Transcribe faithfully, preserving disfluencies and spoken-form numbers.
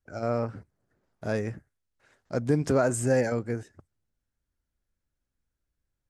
اه. ايوه. قدمت بقى ازاي او كده؟